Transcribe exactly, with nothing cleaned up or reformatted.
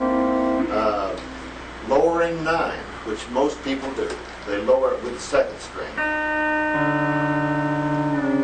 Uh, lowering nine, which most people do. They lower it with the second string.